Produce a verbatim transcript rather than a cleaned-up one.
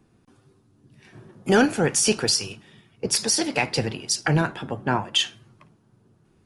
Known for its secrecy, its specific activities are not public knowledge.